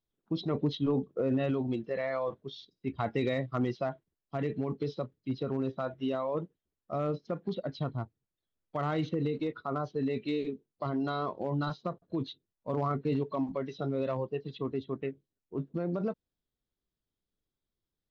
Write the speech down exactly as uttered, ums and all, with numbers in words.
कुछ ना कुछ लोग अ, नए लोग मिलते रहे और कुछ सिखाते गए हमेशा। हर एक मोड़ पे सब टीचरों ने साथ दिया, और अ, सब कुछ अच्छा था। पढ़ाई से लेके, खाना से लेके, पहनना ओढ़ना, सब कुछ। और वहाँ के जो कंपटीशन वगैरह होते थे छोटे छोटे, उसमें मतलब